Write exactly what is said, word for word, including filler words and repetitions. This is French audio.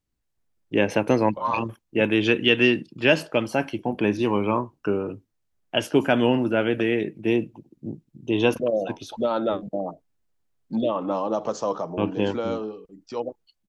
Il y a certains endroits, Wow. il y a des, ge- il y a des gestes comme ça qui font plaisir aux gens que, est-ce qu'au Cameroun, vous avez des, des, des gestes comme ça Non, qui sont, non, non, non, non, non, on n'a pas ça au Cameroun. ok, Les ok. fleurs, tu- on va-